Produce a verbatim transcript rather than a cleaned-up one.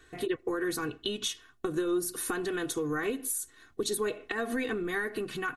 executive orders on each of those fundamental rights, which is why every American cannot